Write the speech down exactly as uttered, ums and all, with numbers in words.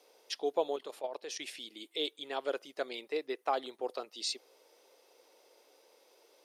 scopa molto forte sui fili e inavvertitamente, dettaglio importantissimo,